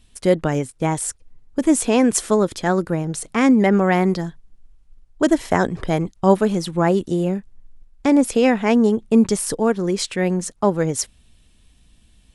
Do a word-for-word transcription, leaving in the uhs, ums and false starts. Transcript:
stood by his desk with his hands full of telegrams and memoranda, with a fountain pen over his right ear and his hair hanging in disorderly strings over his face.